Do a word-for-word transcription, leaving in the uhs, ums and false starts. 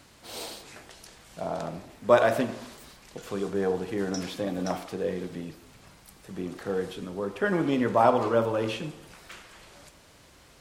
Um, but I think hopefully you'll be able to hear and understand enough today to be to be encouraged in the Word. Turn with me in your Bible to Revelation.